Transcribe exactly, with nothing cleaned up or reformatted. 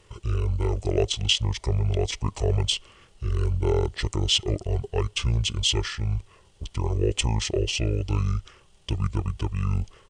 And uh, we've got lots of listeners coming, lots of great comments. And uh, check us out on iTunes, In Session with Darren Walters. Also the w w w